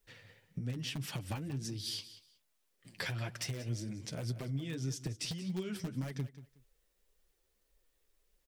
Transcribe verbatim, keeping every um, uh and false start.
Menschen verwandeln sich, Charaktere sind. Also bei mir ist es der Teen Wolf mit Michael